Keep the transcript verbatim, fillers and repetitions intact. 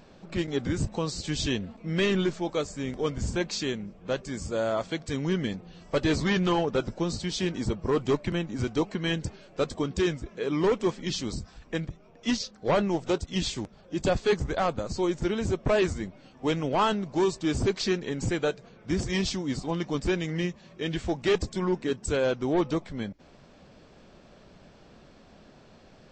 Looking at this constitution, mainly focusing on the section that is uh, affecting women. But as we know that the constitution is a broad document, is a document that contains a lot of issues, and each one of that issue, it affects the other. So it's really surprising when one goes to a section and say that this issue is only concerning me, and you forget to look at uh, the whole document.